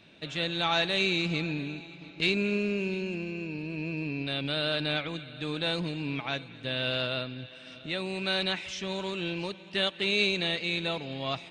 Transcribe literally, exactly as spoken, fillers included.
أجل عليهم إنما نعد لهم عدا يوم نحشر المتقين إلى الرحمن